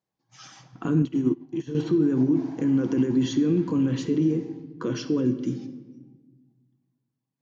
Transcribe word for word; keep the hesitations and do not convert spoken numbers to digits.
Andrew hizo su debut en la televisión con la serie "Casualty".